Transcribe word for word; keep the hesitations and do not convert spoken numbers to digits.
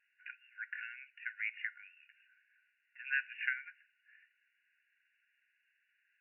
to overcome to reach your goals. And that's the truth.